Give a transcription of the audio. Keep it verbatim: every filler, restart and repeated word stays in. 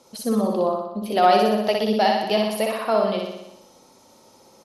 نفس الموضوع، انت لو عايزة تتجهي بقى اتجاه صحة ونت